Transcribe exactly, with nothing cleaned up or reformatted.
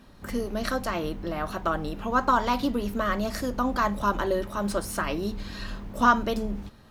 คือไม่เข้าใจแล้วค่ะตอนนี้เพราะว่าตอนแรกที่บรีฟมาเนี่ยคือต้องการความ alert ความสดใสความเป็น